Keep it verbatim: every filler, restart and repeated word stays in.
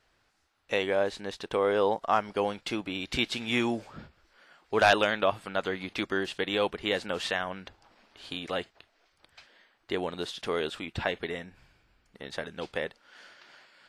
Hey guys, in this tutorial I'm going to be teaching you what I learned off of another YouTuber's video, but he has no sound. He like did one of those tutorials where you type it in inside a notepad.